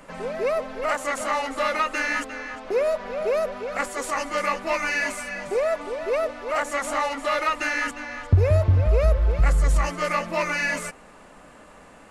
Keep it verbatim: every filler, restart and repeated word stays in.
That's the sound of the beast. That's the sound of the police. That's the sound of the beast. That's the sound of the police.